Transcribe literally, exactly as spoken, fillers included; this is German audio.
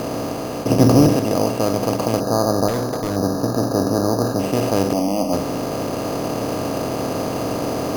Ich begrüße die Aussage von Kommissarin Wallström bezüglich der biologischen Vielfalt der Meere.